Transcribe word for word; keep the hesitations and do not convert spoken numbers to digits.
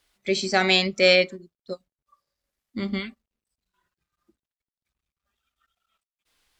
precisamente tutto. Mhm.